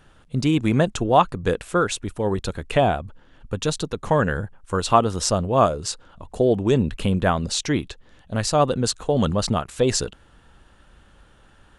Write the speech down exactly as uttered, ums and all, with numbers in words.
Indeed, we meant to walk a bit first before we took a cab, but just at the corner, for as hot as the sun was, a cold wind came down the street, and I saw that Miss Coleman must not face it.